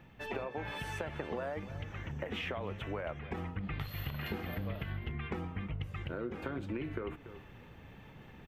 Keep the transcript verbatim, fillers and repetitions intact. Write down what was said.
Double second leg at Charlotte's Web. That turns Nico.